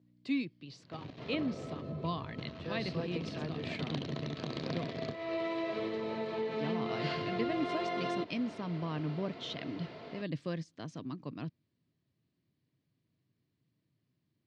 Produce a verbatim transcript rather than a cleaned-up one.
Typiska ensambarnet. Vad är det för egenskaper? Ja, det är väl först liksom ensambarn och bortskämd. Det är väl det första som man kommer att